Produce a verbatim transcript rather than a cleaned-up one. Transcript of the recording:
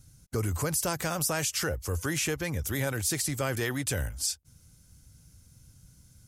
Go to quince.com slash trip for free shipping and three sixty-five day returns.